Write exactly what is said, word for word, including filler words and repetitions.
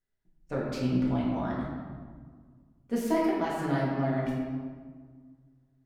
thirteen point one. The second lesson I've learned